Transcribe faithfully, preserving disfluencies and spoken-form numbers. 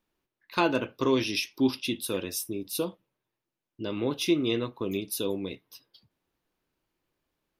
Kadar prožiš puščico resnico, namoči njeno konico v med.